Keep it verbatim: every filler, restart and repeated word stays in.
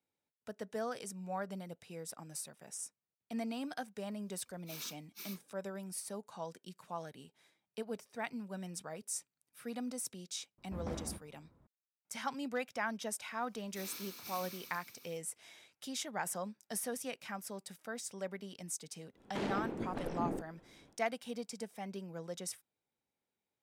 But the bill is more than it appears on the surface. In the name of banning discrimination and furthering so-called equality, it would threaten women's rights, freedom to speech, and religious freedom. To help me break down just how dangerous the Equality Act is, Keisha Russell, Associate Counsel to First Liberty Institute, a nonprofit law firm dedicated to defending religious freedom.